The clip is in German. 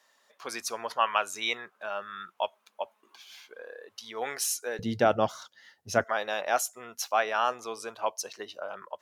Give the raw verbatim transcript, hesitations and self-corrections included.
Position muss man mal sehen, ähm, ob, ob äh, die Jungs, äh, die da noch, ich sag mal, in den ersten zwei Jahren so sind, hauptsächlich, ähm, ob